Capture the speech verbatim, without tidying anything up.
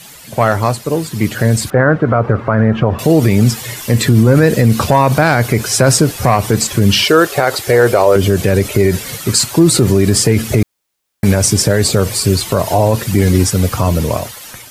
require hospitals to be transparent about their financial holdings and to limit and claw back excessive profits to ensure taxpayer dollars are dedicated exclusively to safe pay and necessary services for all communities in the Commonwealth.